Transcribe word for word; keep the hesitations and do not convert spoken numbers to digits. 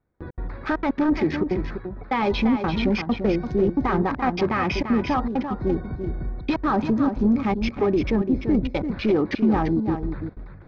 他案中指出，在全港选手会及党的二十大胜利召开之际，约好习近平谈治国理政第四卷具有重要意义。